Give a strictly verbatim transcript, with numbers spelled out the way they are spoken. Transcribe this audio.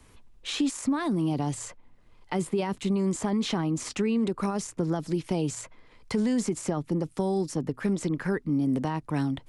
She's smiling at us as the afternoon sunshine streamed across the lovely face to lose itself in the folds of the crimson curtain in the background.